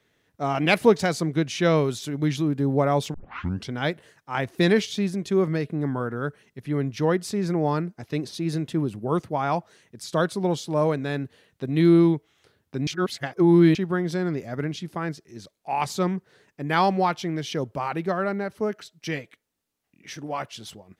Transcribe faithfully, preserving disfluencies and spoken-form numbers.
Uh, Netflix has some good shows. So we usually do What Else tonight. I finished season two of Making a Murderer. If you enjoyed season one, I think season two is worthwhile. It starts a little slow, and then the new the new she brings in and the evidence she finds is awesome. And now I'm watching this show Bodyguard on Netflix. Jake, you should watch this one.